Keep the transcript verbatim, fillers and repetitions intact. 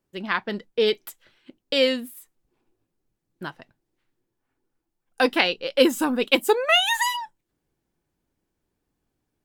happened. It is nothing. Okay, it is something. It's amazing.